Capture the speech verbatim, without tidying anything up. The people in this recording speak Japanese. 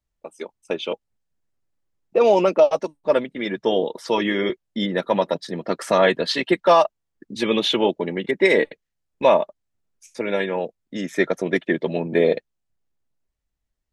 たんですよ、最初。でもなんか後から見てみると、そういういい仲間たちにもたくさん会えたし、結果自分の志望校にも行けて、まあ、それなりのいい生活もできてると思うんで、